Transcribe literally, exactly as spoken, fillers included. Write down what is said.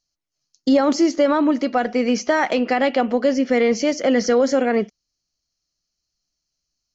Hi ha un sistema multipartidista encara que amb poques diferències en les seves organitzacions.